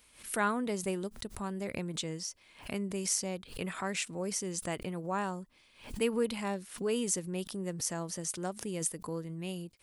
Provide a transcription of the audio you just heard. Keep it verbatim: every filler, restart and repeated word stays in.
frowned as they looked upon their images, and they said in harsh voices that in a while they would have ways of making themselves as lovely as the Golden Maid,